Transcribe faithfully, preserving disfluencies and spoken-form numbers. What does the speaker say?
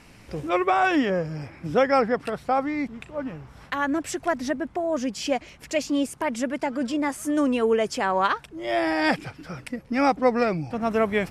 Normalnie, zegar się przestawi i koniec. A na przykład, żeby położyć się wcześniej spać, żeby ta godzina snu nie uleciała? Nie, to, to nie, nie ma problemu. To nadrobię